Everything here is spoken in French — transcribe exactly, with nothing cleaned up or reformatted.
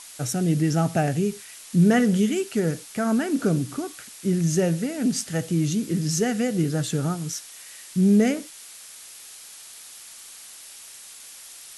personne est désemparée, malgré que, quand même, comme couple, ils avaient une stratégie, ils avaient des assurances, mais